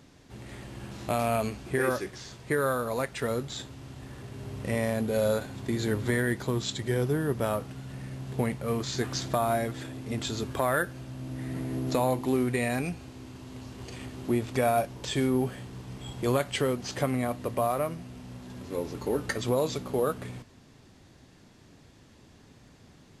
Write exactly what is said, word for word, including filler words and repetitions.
Um, here, are, here are our electrodes, and uh, these are very close together, about zero point zero six five inches apart. It's all glued in. We've got two electrodes coming out the bottom, as well as the cork. As well as the cork.